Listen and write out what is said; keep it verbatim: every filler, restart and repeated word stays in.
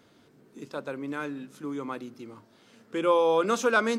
esta terminal fluvio-marítima. Pero no solamente